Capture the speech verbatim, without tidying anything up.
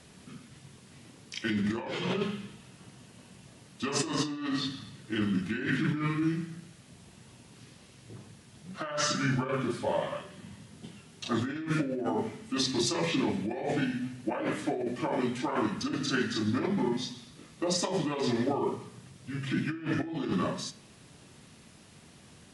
in government, just as it is in the gay community, has to be rectified. And therefore, this perception of wealthy white folk coming trying to dictate to members, that stuff doesn't work. You, you ain't bullying us.